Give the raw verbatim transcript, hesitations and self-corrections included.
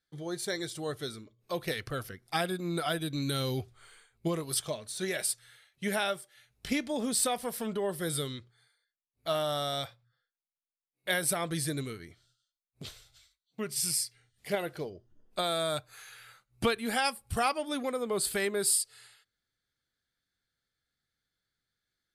Avoid saying it's dwarfism. Okay, perfect. I didn't I didn't know what it was called. So yes, you have people who suffer from dwarfism uh, as zombies in the movie, which is kind of cool. Uh, but you have probably one of the most famous